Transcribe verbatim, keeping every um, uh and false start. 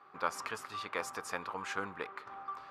Das christliche Gästezentrum Schönblick.